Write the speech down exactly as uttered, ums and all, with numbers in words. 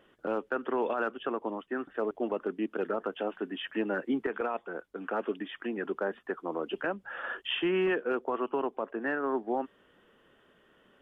pentru a le aduce la cunoștință cum va trebui predată această disciplină integrată în cadrul disciplinei educației tehnologice și cu ajutorul partenerilor vom